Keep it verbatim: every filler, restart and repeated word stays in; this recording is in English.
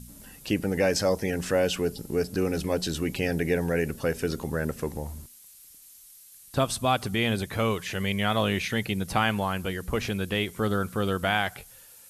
keeping the guys healthy and fresh with, with doing as much as we can to get them ready to play a physical brand of football. Tough spot to be in as a coach. I mean, not only are you shrinking the timeline, but you're pushing the date further and further back.